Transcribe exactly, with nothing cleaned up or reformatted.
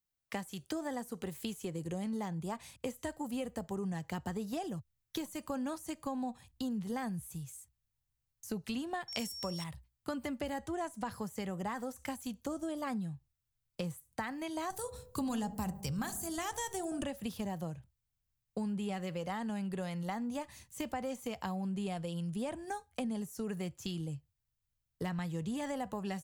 Casi toda la superficie de Groenlandia está cubierta por una capa de hielo, que se conoce como Indlandsís. Su clima es polar, con temperaturas bajo cero grados casi todo el año. Es tan helado como la parte más helada de un refrigerador. Un día de verano en Groenlandia se parece a un día de invierno en el sur de Chile. La mayoría de la población